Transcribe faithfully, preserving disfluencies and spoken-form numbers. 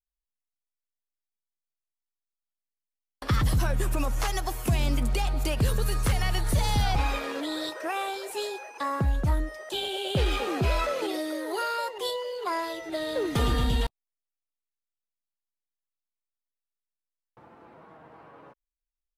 From a friend of a friend, that dick was a ten out of ten. Call me crazy, I don't care. You walk in my blue.